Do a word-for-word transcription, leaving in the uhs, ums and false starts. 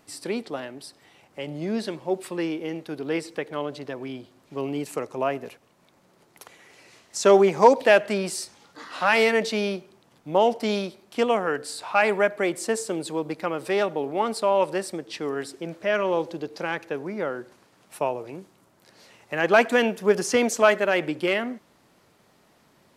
street lamps and use them hopefully into the laser technology that we will need for a collider. So we hope that these high energy, multi-kilohertz, high rep rate systems will become available once all of this matures in parallel to the track that we are following. And I'd like to end with the same slide that I began.